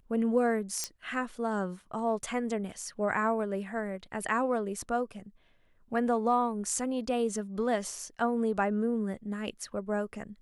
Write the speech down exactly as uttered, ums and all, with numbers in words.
when words, half love, all tenderness, were hourly heard as hourly spoken, when the long sunny days of bliss only by moonlit nights were broken.